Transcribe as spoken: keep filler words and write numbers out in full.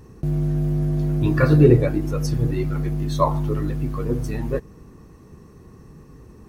In caso di legalizzazione dei brevetti software, le piccole aziende